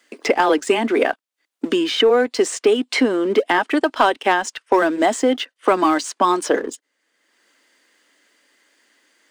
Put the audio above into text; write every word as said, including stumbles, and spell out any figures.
to Alexandria. Be sure to stay tuned after the podcast for a message from our sponsors.